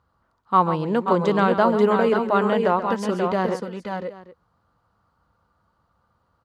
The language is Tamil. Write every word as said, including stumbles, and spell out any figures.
அவன் இன்னும் கொஞ்ச நாள் தான் உயிரோட இருப்பான்னு டாக்டர் சொல்லிட்டாரு சொல்லிட்டாரு